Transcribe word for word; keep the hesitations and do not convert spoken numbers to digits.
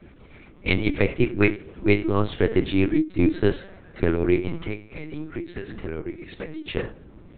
An effective weight, weight loss strategy reduces calorie intake and increases calorie expenditure.